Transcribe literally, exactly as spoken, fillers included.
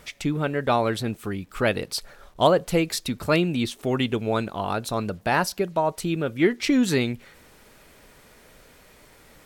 two hundred dollars in free credits. All it takes to claim these forty to one odds on the basketball team of your choosing